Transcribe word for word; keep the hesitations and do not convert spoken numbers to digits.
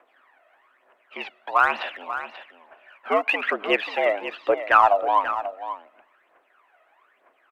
is blasphemy. Who can forgive sins but God alone?